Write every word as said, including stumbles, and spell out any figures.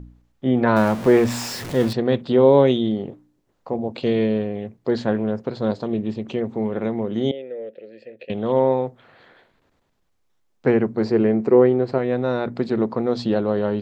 Y nada, pues él se metió y como que, pues algunas personas también dicen que fue un remolino, otros dicen que no, pero pues él entró y no sabía nadar, pues yo lo conocía, lo había